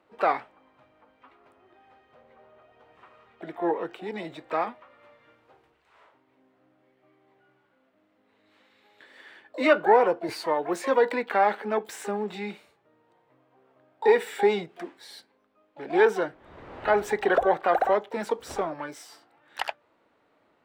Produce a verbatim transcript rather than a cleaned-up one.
Tá. Clicou aqui em editar. E agora, pessoal, você vai clicar na opção de efeitos, beleza? Caso você queira cortar a foto, tem essa opção, mas